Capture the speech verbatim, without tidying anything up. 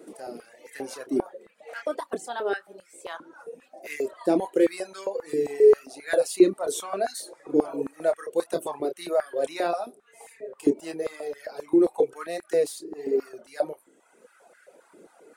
esta, esta iniciativa. ¿Cuántas personas va a beneficiar? Eh, estamos previendo eh, llegar a cien personas con una propuesta formativa variada que tiene algunos componentes, eh, digamos,